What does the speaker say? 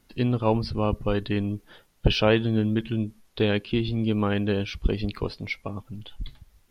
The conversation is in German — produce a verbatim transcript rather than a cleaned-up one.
Innenraums war bei den bescheidenen Mitteln der Kirchengemeinde entsprechend kostensparend.